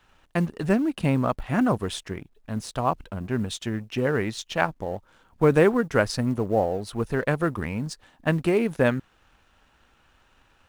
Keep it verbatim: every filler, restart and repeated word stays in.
And then we came up Hanover Street and stopped under Mister Jerry's chapel, where they were dressing the walls with their evergreens, and gave them